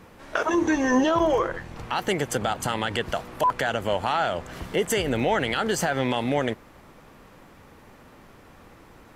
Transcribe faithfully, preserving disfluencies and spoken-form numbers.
I've been going nowhere. I think it's about time I get the fuck out of Ohio. It's eight in the morning. I'm just having my morning.